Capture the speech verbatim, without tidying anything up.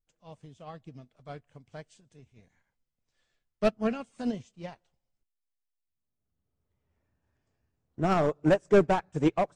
of his argument about complexity here. But we're not finished yet. Now, let's go back to the Oxford